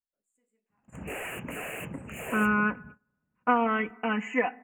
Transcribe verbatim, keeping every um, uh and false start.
嗯呃呃是。